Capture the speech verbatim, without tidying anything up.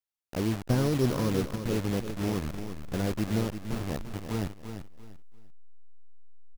I was bound and honored to pay the next morning, and I did not have to rest.